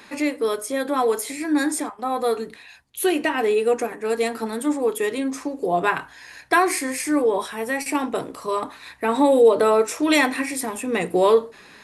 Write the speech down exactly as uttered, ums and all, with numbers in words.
这个阶段，我其实能想到的最大的一个转折点，可能就是我决定出国吧。当时是我还在上本科，然后我的初恋他是想去美国